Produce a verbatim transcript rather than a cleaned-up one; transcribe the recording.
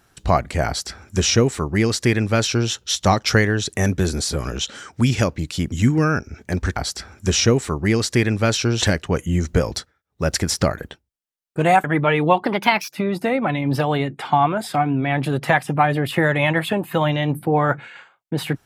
Podcast, the show for real estate investors, stock traders, and business owners. We help you keep you earn and protect. The show for real estate investors, protect what you've built. Let's get started. Good afternoon, everybody. Welcome to Tax Tuesday. My name is Elliot Thomas. I'm the manager of the tax advisors here at Anderson, filling in for Mister